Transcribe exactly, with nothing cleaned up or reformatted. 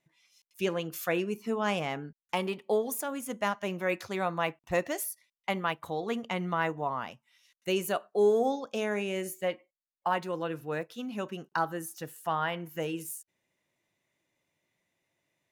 feeling free with who I am. And it also is about being very clear on my purpose and my calling and my why. These are all areas that I do a lot of work in, helping others to find these